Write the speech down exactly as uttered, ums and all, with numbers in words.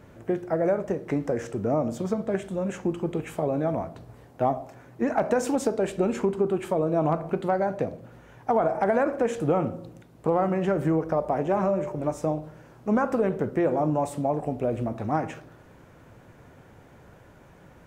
Porque a galera, tem, quem está estudando, se você não está estudando, escuta o que eu estou te falando e anota, tá? E até se você está estudando, escuta o que eu estou te falando e anota, porque tu vai ganhar tempo. Agora, a galera que está estudando, provavelmente já viu aquela parte de arranjo, combinação. No método M P P, lá no nosso módulo completo de matemática,